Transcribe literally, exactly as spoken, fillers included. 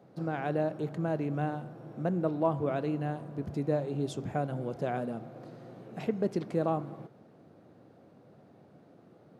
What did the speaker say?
على إكمال ما من الله علينا بابتدائه سبحانه وتعالى. أحبتي الكرام،